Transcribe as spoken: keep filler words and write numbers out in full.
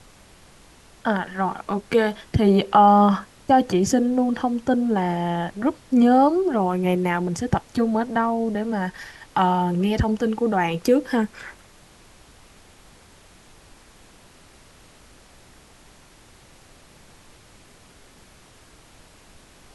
À rồi, ok. Thì ờ, cho chị xin luôn thông tin là group nhóm rồi ngày nào mình sẽ tập trung ở đâu để mà ờ, nghe thông tin của đoàn trước ha.